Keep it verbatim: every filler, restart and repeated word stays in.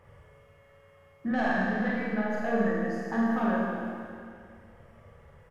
Learn to recognize omens and follow them.